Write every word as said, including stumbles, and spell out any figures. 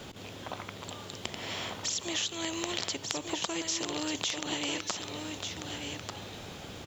смешной мультик попугай целует человека